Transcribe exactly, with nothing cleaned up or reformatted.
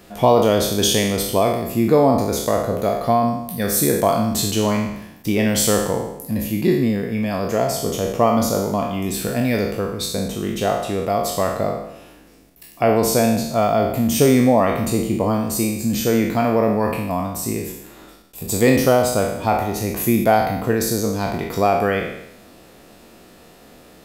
Apologize for the shameless plug. If you go onto the spark hub dot com, you'll see a button to join the inner circle. And if you give me your email address, which I promise I will not use for any other purpose than to reach out to you about SparkHub, I will send, uh, I can show you more. I can take you behind the scenes and show you kind of what I'm working on and see if, if it's of interest. I'm happy to take feedback and criticism, happy to collaborate.